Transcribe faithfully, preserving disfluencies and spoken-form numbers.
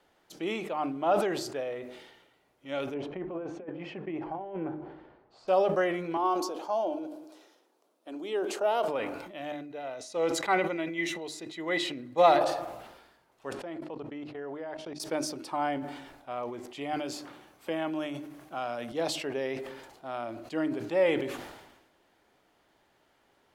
speak on Mother's Day. You know, there's people that said you should be home celebrating moms at home, and we are traveling. And uh, so it's kind of an unusual situation, but we're thankful to be here. We actually spent some time uh, with Jana's family uh, yesterday uh, during the day before